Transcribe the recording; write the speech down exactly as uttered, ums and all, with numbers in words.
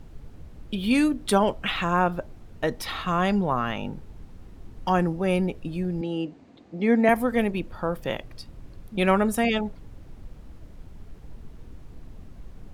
You don't have a timeline on when you need you're never gonna be perfect. You know what I'm saying?